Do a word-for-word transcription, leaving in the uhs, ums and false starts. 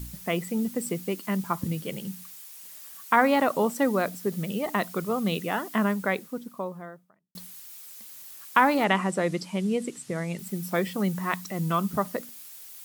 facing the Pacific and Papua New Guinea. Arietta also works with me at Goodwill Media, and I'm grateful to call her a friend. Arietta has over ten years' experience in social impact and non-profit